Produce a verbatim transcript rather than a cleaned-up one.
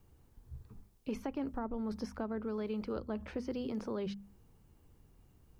A second problem was discovered relating to electricity insulation.